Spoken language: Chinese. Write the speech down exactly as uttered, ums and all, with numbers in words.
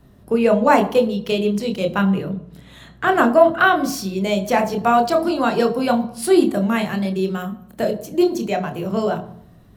规用我会建议加啉水加放凉。啊，若讲暗时呢，食一包足快活药，规用水着莫安尼啉啊，着啉一粒嘛就好啊。